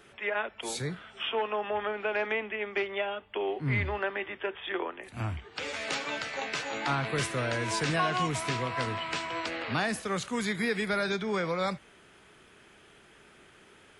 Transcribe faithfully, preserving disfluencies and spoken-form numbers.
teatro, sì? Sono momentaneamente impegnato mm. in una meditazione. Ah. ah, questo è il segnale acustico, ho capito. Maestro, scusi, qui è Viva Radio due, voleva...